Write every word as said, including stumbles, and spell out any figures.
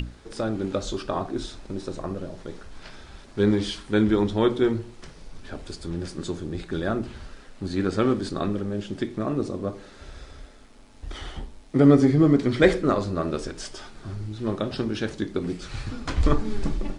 sein. Wenn das so stark ist, dann ist das andere auch weg. Wenn, ich, wenn wir uns heute, ich habe das zumindest so für mich gelernt, muss jeder selber ein bisschen, andere Menschen ticken anders, aber wenn man sich immer mit dem Schlechten auseinandersetzt, dann ist man ganz schön beschäftigt damit.